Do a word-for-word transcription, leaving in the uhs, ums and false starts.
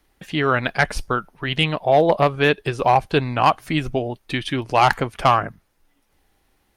If you're an expert, reading all of it is often not feasible due to lack of time.